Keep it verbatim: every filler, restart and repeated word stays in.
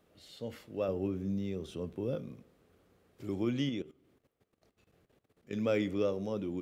cent fois revenir sur un poème, le relire. Il m'arrive rarement de